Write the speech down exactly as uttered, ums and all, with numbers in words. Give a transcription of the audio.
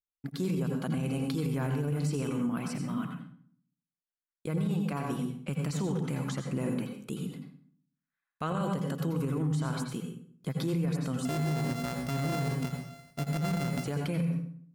kirjoittaneiden kirjailijoiden sielunmaisemaan. Ja niin kävi, että suurteokset löydettiin. Palautetta tulvi runsaasti ja kirjaston sivuilla ja ker-